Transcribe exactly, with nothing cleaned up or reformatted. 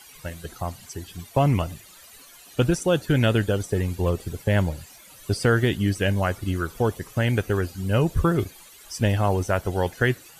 claimed the compensation fund money. But this led to another devastating blow to the family. The surrogate used the N Y P D report to claim that there was no proof Sneha was at the World Trade